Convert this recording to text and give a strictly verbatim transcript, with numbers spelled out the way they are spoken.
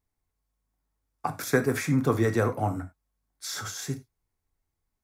A především to věděl on. Co si